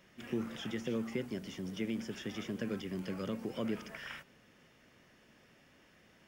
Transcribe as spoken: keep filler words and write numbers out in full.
trzydziestego kwietnia tysiąc dziewięćset sześćdziesiątego dziewiątego roku obiekt